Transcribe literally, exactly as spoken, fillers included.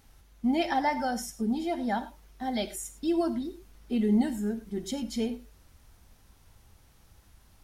Né à Lagos au Nigeria, Alex Iwobi est le neveu de Jay Jay.